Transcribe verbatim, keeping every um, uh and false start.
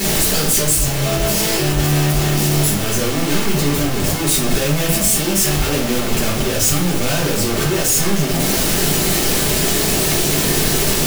substâncias. Mas alguns não indicam recurso da ineficiência, alegando que a ampliação de vagas ou criação de